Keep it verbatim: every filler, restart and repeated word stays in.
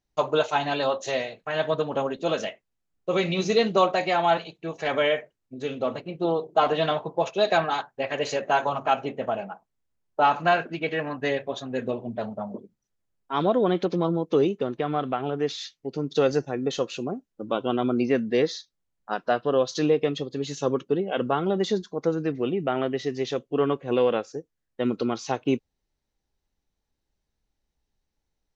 সবগুলা ফাইনালে হচ্ছে ফাইনাল পর্যন্ত মোটামুটি চলে যায়। তবে নিউজিল্যান্ড দলটাকে আমার একটু ফেভারিট, নিউজিল্যান্ড দলটা, কিন্তু তাদের জন্য আমার খুব কষ্ট হয়, কারণ দেখা যায় সে তার কোনো কাপ জিততে পারে না। তো আপনার ক্রিকেটের মধ্যে পছন্দের দল কোনটা মোটামুটি? আমারও অনেকটা তোমার মতোই, কারণ কি আমার বাংলাদেশ প্রথম চয়েসে থাকবে সবসময়, বা কারণ আমার নিজের দেশ। আর তারপর অস্ট্রেলিয়াকে আমি সবচেয়ে বেশি সাপোর্ট করি। আর বাংলাদেশের কথা যদি বলি, বাংলাদেশে যেসব পুরনো খেলোয়াড় আছে, যেমন তোমার সাকিব